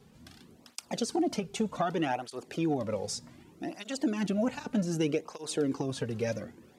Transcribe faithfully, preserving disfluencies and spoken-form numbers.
I just want to take two carbon atoms with p orbitals and just imagine what happens as they get closer and closer together.